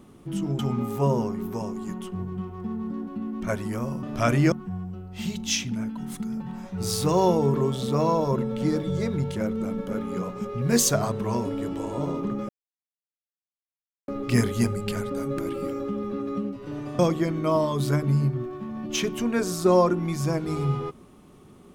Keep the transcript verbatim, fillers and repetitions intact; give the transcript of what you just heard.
تون وای وای تو. پریا پریا هیچی نگفتن، زار و زار گریه میکردن. پریا مثل ابرهای بهار گریه میکردن. پریا آی نازنین چتونه زار میزنین؟